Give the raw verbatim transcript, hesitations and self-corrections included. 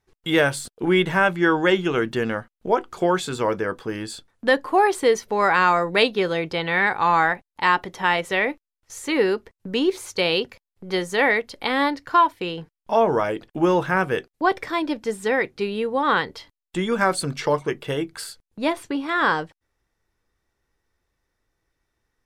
Yes, we'd have your regular dinner. What courses are there, please? The courses for our regular dinner are appetizer, soup, beefsteak, dessert, and coffee. All right, we'll have it. What kind of dessert do you want? Do you have some chocolate cakes? Yes, we have.